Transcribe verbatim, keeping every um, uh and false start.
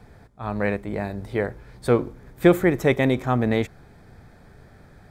um, right at the end here. So feel free to take any combination.